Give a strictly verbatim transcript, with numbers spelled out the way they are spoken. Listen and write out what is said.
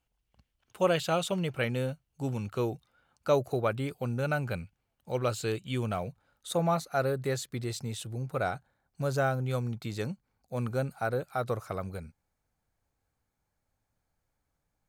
फरायसा समनिफ्रायनो गुबुनखौ गावखौबादि अननो नांगोन अब्लासो इयुनाव समाज आरो देश बिदेशनि सुबुंफोरा मोजां नियम नितिजों अनगोन आरो आदर खालामगोन।